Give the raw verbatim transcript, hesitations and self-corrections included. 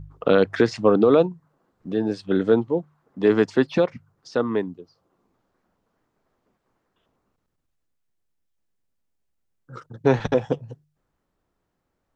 آه، كريستوفر نولان، دينيس فيلفينفو، ديفيد فيتشر، سام مينديز.